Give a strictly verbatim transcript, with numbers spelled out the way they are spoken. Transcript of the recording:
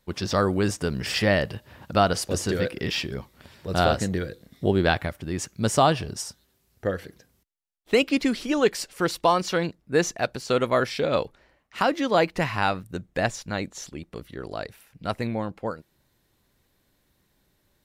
which is our wisdom shed about a specific Let's issue. Let's uh, fucking do it. We'll be back after these massages. Perfect. Thank you to Helix for sponsoring this episode of our show. How'd you like to have the best night's sleep of your life? Nothing more important.